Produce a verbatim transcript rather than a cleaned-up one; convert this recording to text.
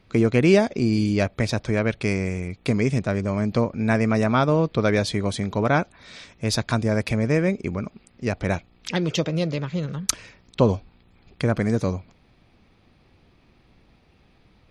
que yo quería y a expensas estoy a ver qué, qué me dicen. Tal vez de momento nadie me ha llamado, todavía sigo sin cobrar esas cantidades que me deben y bueno, y a esperar. Hay mucho pendiente, imagino, ¿no? Todo, queda pendiente todo.